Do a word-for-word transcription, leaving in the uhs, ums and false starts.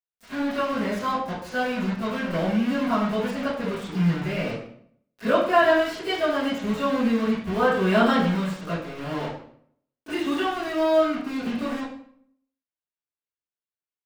상정을 해서 법사위 문턱을 넘는 방법을 생각해 볼 수 있는데 그렇게 하려면 시대전환에 조정훈 의원이 도와줘야만 인원수가 돼요. 우리 조정훈 의원 그 인터뷰